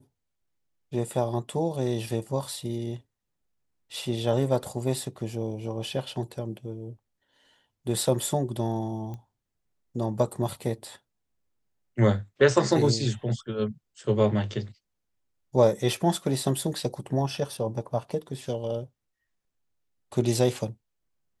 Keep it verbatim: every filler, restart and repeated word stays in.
Je vais faire un tour et je vais voir si, si j'arrive à trouver ce que je, je recherche en termes de, de Samsung dans, dans Back Market. Ouais. Il y a Samsung aussi, Et, je pense que sur Bar Market. ouais, et je pense que les Samsung, ça coûte moins cher sur Back Market que sur, euh, que les iPhones.